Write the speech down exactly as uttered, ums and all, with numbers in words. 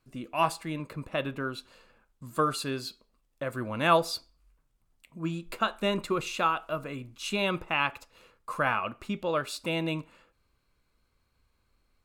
the Austrian competitors versus everyone else. We cut then to a shot of a jam-packed crowd. People are standing